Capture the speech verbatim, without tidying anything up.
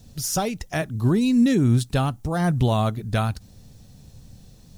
site at green news dot brad blog dot com.